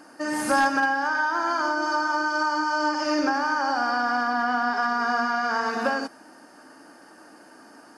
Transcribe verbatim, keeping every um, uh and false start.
السماء